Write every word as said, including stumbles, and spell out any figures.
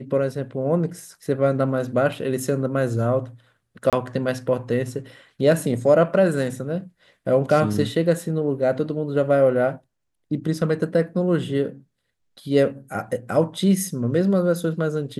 por exemplo, o Onix, que você vai andar mais baixo, ele se anda mais alto, um carro que tem mais potência. E assim, fora a presença, né? É um carro que você Sim. chega assim no lugar, todo mundo já vai olhar, e principalmente a tecnologia, que é a- é altíssima, mesmo as versões mais antigas.